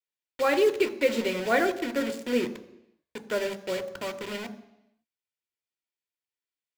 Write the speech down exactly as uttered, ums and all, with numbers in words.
Why do you keep fidgeting? Why don't you go to sleep? His brother's voice called to him.